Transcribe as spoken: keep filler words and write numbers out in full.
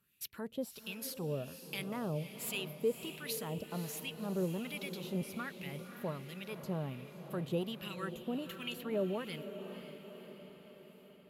Purchased in-store. And now, save fifty percent on the Sleep Number limited edition smart bed for a limited time. For J D Power twenty twenty-three award